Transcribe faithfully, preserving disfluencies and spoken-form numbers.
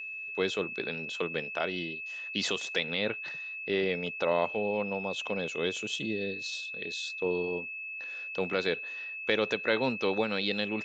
puede solven- solventar y, y sostener eh, mi trabajo no más con eso. Eso sí es, es todo, todo un placer. Pero te pregunto, bueno, y en el